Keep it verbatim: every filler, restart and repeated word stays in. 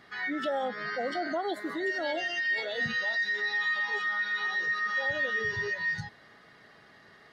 이제 오늘 나를 수도 있나? 뭘 알니까?